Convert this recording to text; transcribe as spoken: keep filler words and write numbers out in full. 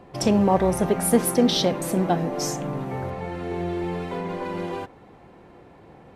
Models of existing ships and boats.